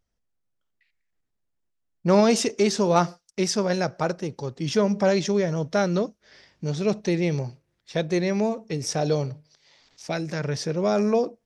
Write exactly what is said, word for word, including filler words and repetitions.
No, ese- eso va, eso va en la parte de cotillón para que yo voy anotando. Nosotros tenemos, ya tenemos el salón, falta reservarlo.